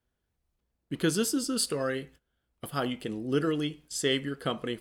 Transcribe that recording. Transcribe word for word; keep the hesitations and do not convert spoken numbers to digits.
Because this is a story of how you can literally save your company